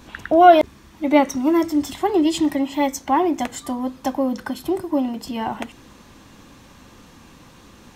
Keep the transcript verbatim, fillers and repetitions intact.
Ой, ребята, мне на этом телефоне вечно кончается память, так что вот такой вот костюм какой-нибудь я хочу.